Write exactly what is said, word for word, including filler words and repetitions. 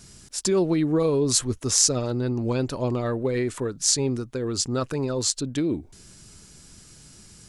Still we rose with the sun and went on our way, for it seemed that there was nothing else to do.